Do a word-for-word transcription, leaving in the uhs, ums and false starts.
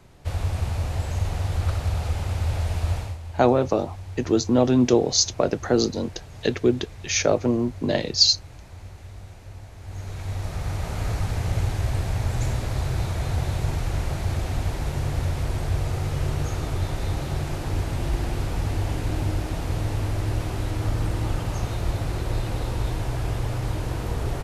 However, it was not endorsed by the president, Edward Chavannes.